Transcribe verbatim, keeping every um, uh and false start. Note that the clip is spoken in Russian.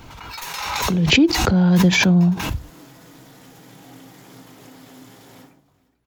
включить Кадышеву.